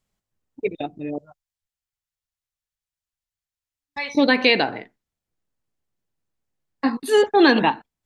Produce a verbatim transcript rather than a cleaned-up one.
いいなそれは最初だけだね。あ、ずっとなんだ。